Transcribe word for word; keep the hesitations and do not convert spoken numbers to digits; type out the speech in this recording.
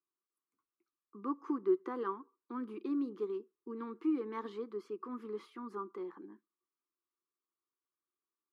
Beaucoup de talents ont dû émigrer ou n'ont pu émerger de ces convulsions internes.